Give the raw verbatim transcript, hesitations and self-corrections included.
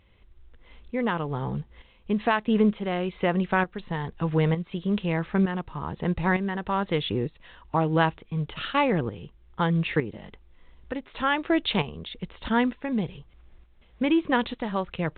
You're not alone. In fact, even today, seventy-five percent of women seeking care for menopause and perimenopause issues are left entirely untreated. But it's time for a change. It's time for M I D I. M I D I is not just a healthcare